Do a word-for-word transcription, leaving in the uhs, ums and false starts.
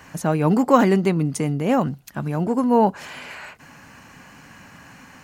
그래서 영국과 관련된 문제인데요. 아, 뭐 영국은 뭐